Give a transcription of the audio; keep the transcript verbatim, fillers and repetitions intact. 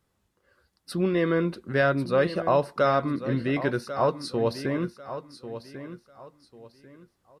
Zunehmend werden solche Aufgaben im Wege des Outsourcing